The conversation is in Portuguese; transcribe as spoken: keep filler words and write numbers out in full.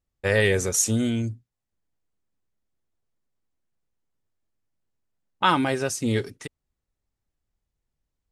ideias assim. Ah, mas assim, eu-